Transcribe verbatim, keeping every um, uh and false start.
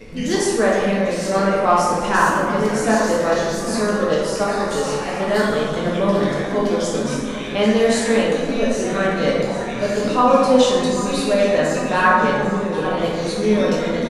This red herring thrown across the path had been accepted by the conservative suffragists evidently in a moment of hopelessness, and their strength put behind it, but the politicians persuaded them to back it, and it was merely an